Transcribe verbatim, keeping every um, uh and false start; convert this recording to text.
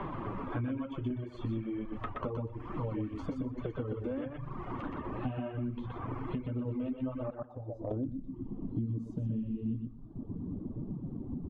And then what you do is you build or you simply click over there, and in the little menu on the right hand side, you will see